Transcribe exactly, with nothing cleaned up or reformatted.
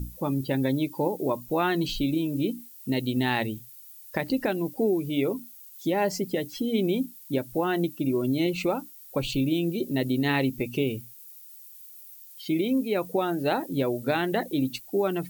kwa mchanganyiko wa pwani, shilingi na dinari. Katika nukuu hiyo, kiasi cha chini ya pwani kilionyeshwa kwa shilingi na dinari pekee. Shilingi ya kwanza ya Uganda ilichukua